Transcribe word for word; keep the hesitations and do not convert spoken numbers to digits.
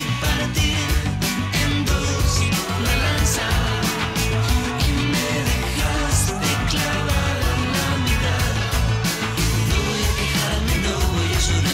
Partir en dos la lanza y me dejaste clavada en la mitad. No voy a quejarme, no voy a llorar.